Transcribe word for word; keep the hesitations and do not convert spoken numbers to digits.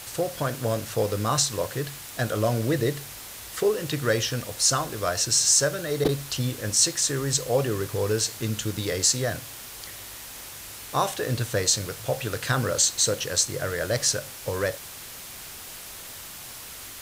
four point one for the master lock kit, and along with it, full integration of Sound Devices seven eighty-eight T and six series audio recorders into the A C N. After interfacing with popular cameras such as the Arri Alexa or Red